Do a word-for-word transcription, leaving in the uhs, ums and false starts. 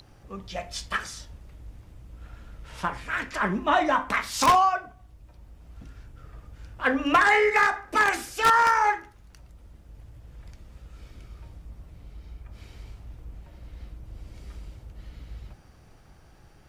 Und jetzt das. Verrat an meiner Person! An meiner Person!